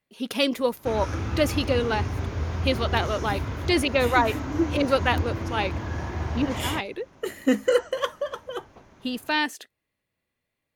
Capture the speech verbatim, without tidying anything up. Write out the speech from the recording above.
He came to a fork. Does he go left? Here's what that looked like. Does he go right? Here's what that looks like. You decide. He first